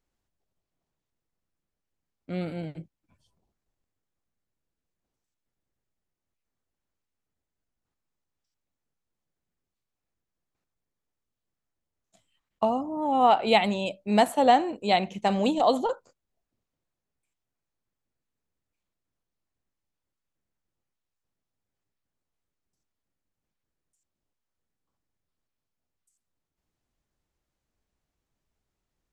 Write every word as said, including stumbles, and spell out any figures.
امم. اه، يعني مثلا يعني كتمويه قصدك؟